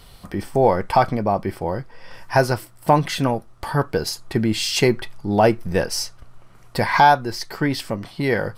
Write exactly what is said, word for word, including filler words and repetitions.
before, talking about before, has a functional purpose to be shaped like this. To have this crease from here